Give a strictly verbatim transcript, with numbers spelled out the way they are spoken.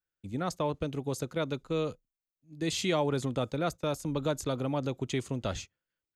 din asta, pentru că o să creadă că, deși au rezultatele astea, sunt băgați la grămadă cu cei fruntași.